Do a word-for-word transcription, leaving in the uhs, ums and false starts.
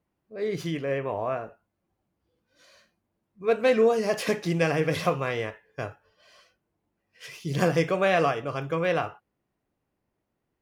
ไม่มีเลยหมออะ มันไม่รู้ว่า จะ จะกินอะไรไปทำไมอะ ครับ กินอะไรก็ไม่อร่อย นอนก็ไม่หลับ